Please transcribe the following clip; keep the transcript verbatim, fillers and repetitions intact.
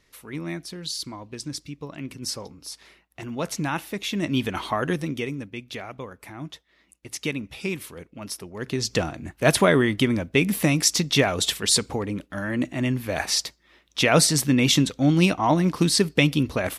freelancers, small business people, and consultants. And what's not fiction and even harder than getting the big job or account? It's getting paid for it once the work is done. That's why we're giving a big thanks to Joust for supporting Earn and Invest. Joust is the nation's only all-inclusive banking platform